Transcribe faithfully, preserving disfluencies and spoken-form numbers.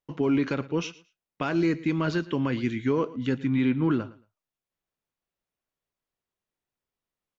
ο Πολύκαρπος πάλι ετοίμαζε το μαγειριό για την Ειρηνούλα.